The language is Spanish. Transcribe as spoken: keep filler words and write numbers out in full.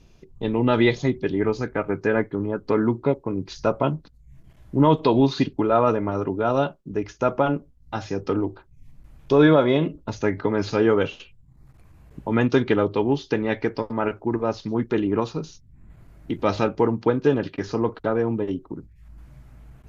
en una vieja y peligrosa carretera que unía Toluca con Ixtapan, un autobús circulaba de madrugada de Ixtapan hacia Toluca. Todo iba bien hasta que comenzó a llover, momento en que el autobús tenía que tomar curvas muy peligrosas y pasar por un puente en el que solo cabe un vehículo.